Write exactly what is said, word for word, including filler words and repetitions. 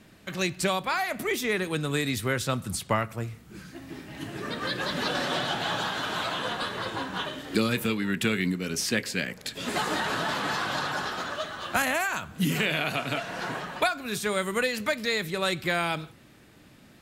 Sparkly top. I appreciate it when the ladies wear something sparkly. Oh, I thought we were talking about a sex act. I am. Yeah. Welcome to the show, everybody. It's a big day if you like, um...